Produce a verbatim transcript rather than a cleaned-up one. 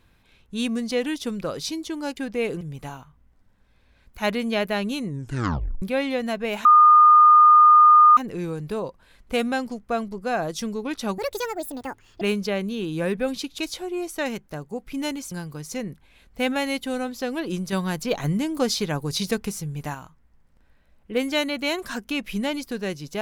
이 문제를 좀 더 신중하게 교대응합니다. 다른 야당인 연결연합의 한 의원도 대만 국방부가 중국을 적으로 규정하고 있음에도 렌잔이 열병 쉽게 처리했어야 했다고 비난했은 것은 대만의 존엄성을 인정하지 않는 것이라고 지적했습니다. 렌잔에 대한 각계의 비난이 쏟아지자